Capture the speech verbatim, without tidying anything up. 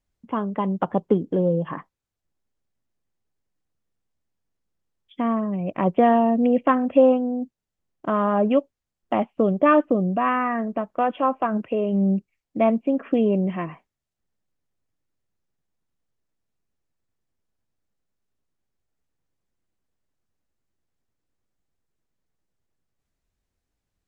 ฟังกันปกติเลยค่ะใช่อาจจะมีฟังเพลงเอ่อยุคแปดศูนย์เก้าศูนย์บ้างแต่ก็ชอบฟังเพลง Dancing Queen ค่ะ